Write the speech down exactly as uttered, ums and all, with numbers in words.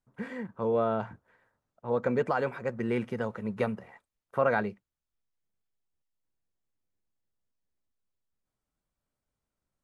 هو هو كان بيطلع عليهم حاجات بالليل كده وكانت جامده يعني. اتفرج عليه.